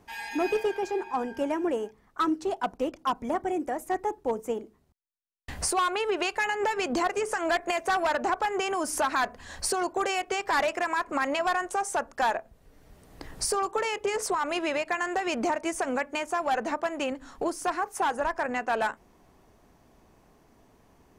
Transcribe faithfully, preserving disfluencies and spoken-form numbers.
Notification on केल्यामुळे आमचे update आपल्यापर्यंत सतत पोहोचेल। स्वामी विवेकानंद विद्यार्थी संघटनेचा वर्धापन दिन उत्साहात, सुळकुडे येथे कार्यक्रमात मान्यवरांचा सत्कार। सुळकुडे येथील स्वामी विवेकानंद विद्यार्थी संघटनेचा वर्धापन दिन उत्साहात साजरा करण्यात आला।